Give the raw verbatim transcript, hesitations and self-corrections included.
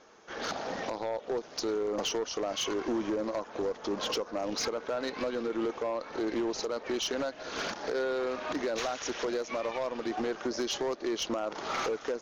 Ha ott a sorsolás úgy jön, akkor tud csak nálunk szerepelni. Nagyon örülök a jó szereplésének. Igen, látszik, hogy ez már a harmadik mérkőzés volt, és már kezd